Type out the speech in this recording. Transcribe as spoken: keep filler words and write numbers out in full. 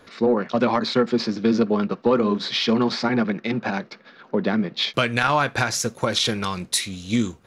floor. Other hard surfaces visible in the photos show no sign of an impact or damage. But now I pass the question on to you.